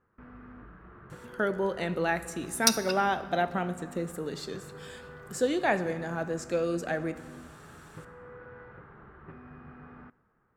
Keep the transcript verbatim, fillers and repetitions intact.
herbal and black tea. Sounds like a lot, but I promise it tastes delicious. So you guys already know how this goes. I read